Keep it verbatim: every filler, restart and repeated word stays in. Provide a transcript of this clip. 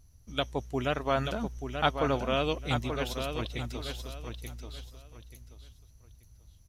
La popular banda la popular ha colaborado, banda, en, ha diversos colaborado en diversos proyectos.